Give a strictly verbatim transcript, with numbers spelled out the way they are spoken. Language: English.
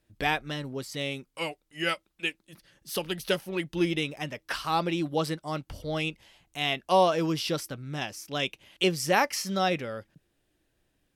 Batman was saying, oh, yeah, it, it, something's definitely bleeding, and the comedy wasn't on point, and, oh, it was just a mess. Like, if Zack Snyder